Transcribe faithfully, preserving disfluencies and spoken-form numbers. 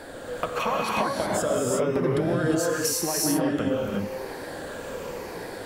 A car is parked by the side of the road, but the door is slightly open.